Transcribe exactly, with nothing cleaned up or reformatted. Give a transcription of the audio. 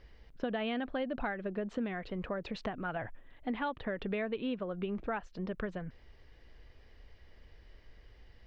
So Diana played the part of a good Samaritan towards her stepmother, and helped her to bear the evil of being thrust into prison.